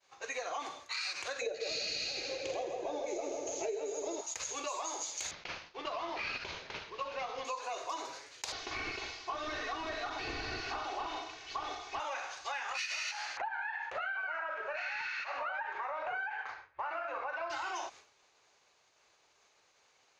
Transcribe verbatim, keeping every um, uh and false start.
Retírala, vamos. Retírala. Vamos, vamos, vamos. Ahí, vamos, vamos. Un, dos, vamos. Un, dos, vamos. Un, dos, cruzado, un, dos, cruzado, vamos. Vamos, vamos, vamos, vamos. Vamos, vamos, vamos. Vamos, vamos.